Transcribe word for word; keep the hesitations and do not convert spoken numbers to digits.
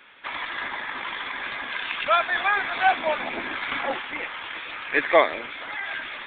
Got me losing this one. Oh shit. It's gone.